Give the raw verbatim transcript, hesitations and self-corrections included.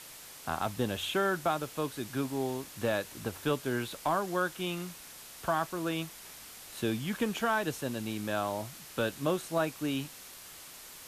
Uh, I've been assured by the folks at Google that the filters are working properly. So you can try to send an email, but most likely